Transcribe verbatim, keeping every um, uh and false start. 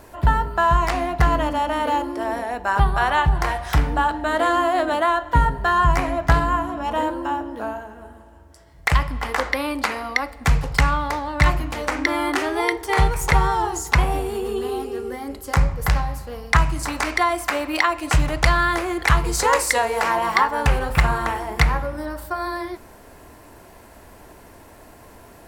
I can play the banjo, I can play guitar, I can play the mandolin till the stars fade. Mandolin till the stars fade. I can shoot the dice, baby, I can shoot a gun. I can sure show you how to have a little fun. Have a little fun.